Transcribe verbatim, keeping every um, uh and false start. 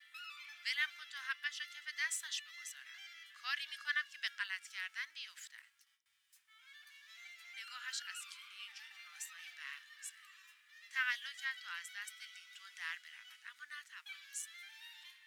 ولم کن تا حقش را کف دستش بگذارم. کاری میکنم که به غلط کردن بیفتد. نگاهش از کینه جنون‌آسایی برق می‌زد. تقلا کرد تا از دست لینتون در برود، اما نتوانست.